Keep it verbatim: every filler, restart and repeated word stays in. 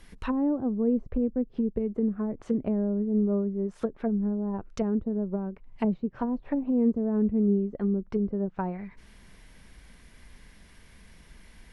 pile of lace paper cupids and hearts and arrows and roses slipped from her lap down to the rug as she clasped her hands around her knees and looked into the fire.